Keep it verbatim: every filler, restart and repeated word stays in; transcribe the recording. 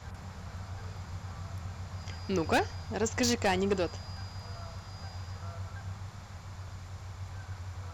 Ну-ка, расскажи-ка анекдот.